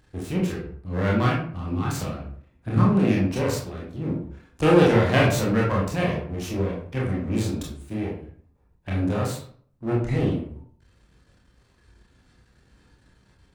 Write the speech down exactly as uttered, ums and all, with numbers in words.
the future, or I might, on my side, and humbly and just like you, throw at her head some repartee which you have every reason to fear, and thus repay you.